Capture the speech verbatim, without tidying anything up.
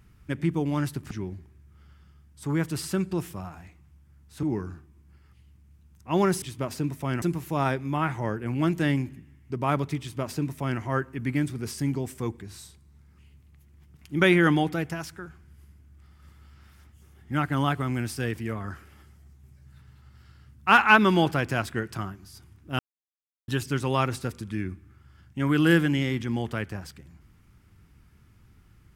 that people want us to put. So we have to simplify. So I want to just about simplifying, simplify my heart. And one thing the Bible teaches about simplifying a heart, it begins with a single focus. Anybody here a multitasker? You're not going to like what I'm going to say if you are. I, I'm a multitasker at times. Uh, just there's a lot of stuff to do. You know, we live in the age of multitasking.